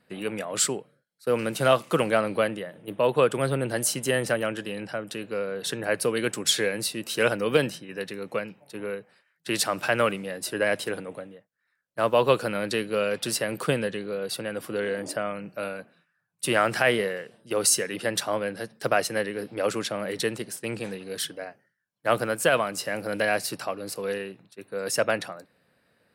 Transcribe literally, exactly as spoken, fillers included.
的一个描述，所以我们能听到各种各样的观点。你包括中关村论坛期间，像杨志林他们这个甚至还作为一个主持人去提了很多问题的这个观这个这一场 panel 里面，其实大家提了很多观点。然后包括可能这个之前 Queen 的这个训练的负责人，像呃俊阳，他也有写了一篇长文，他他把现在这个描述成 agentic thinking 的一个时代。然后可能再往前，可能大家去讨论所谓这个下半场的。